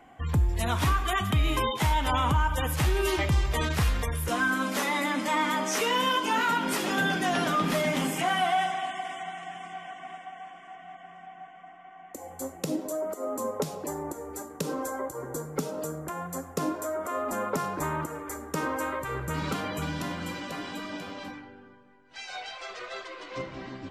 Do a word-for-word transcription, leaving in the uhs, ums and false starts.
And a heart that's beat, and a heart that's true. Something that you got to know. They say.